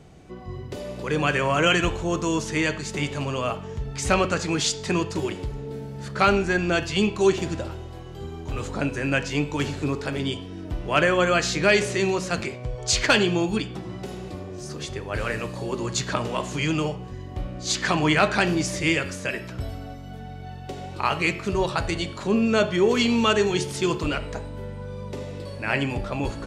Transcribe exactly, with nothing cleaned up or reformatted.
これまで我々の行動を制約していたものは貴様たちも知っての通り不完全な人工皮膚だ。この不完全な人工皮膚のために我々は紫外線を避け地下に潜り、そして我々の行動時間は冬のしかも夜間に制約された。挙句の果てにこんな病院までも必要となった。何もかも不